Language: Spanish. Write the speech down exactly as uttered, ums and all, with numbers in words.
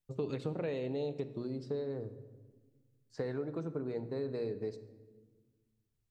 Esos esos rehenes que tú dices, ser el único superviviente de, de